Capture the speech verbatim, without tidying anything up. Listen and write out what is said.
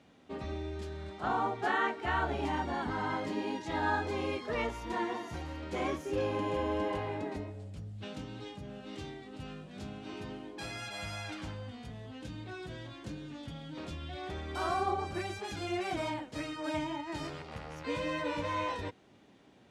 Oh, by golly, have a holly jolly Christmas this year. Oh, Christmas spirit everywhere, spirit everywhere.